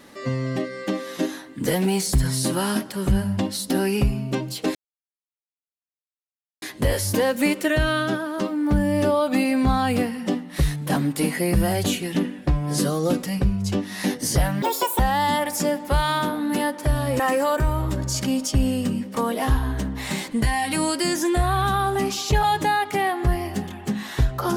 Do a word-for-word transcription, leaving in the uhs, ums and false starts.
де місто Сватове стоїть, де степ вітрами обіймає, там тихий вечір золотить землю, серце пам'ятає райгородські ті поля, де люди знали, що таке мир.